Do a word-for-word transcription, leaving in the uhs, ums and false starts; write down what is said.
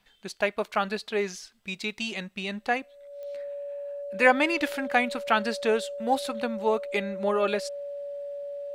This type of transistor is B J T and P N type. There are many different kinds of transistors. Most of them work in more or less